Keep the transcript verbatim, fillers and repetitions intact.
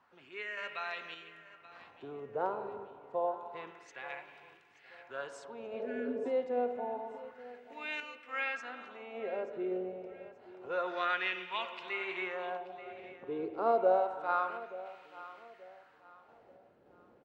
Here by me to die for him stand. The sweet and bitter foe will presently appear. The one in motley here, the other found.